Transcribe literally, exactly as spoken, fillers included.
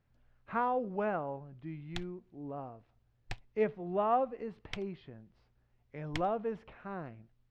How well do you love? If love is patient and love is kind,